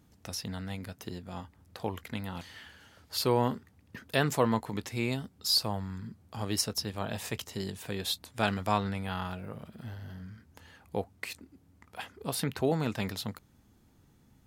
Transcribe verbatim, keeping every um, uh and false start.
sina negativa tolkningar. Så en form av K B T som har visat sig vara effektiv för just värmevallningar och, och ja, symptom helt enkelt som